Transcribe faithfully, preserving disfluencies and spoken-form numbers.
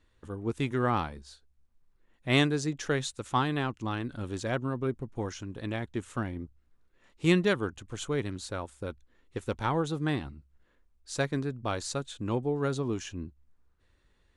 with eager eyes, and as he traced the fine outline of his admirably proportioned and active frame, he endeavored to persuade himself that if the powers of man, seconded by such noble resolution,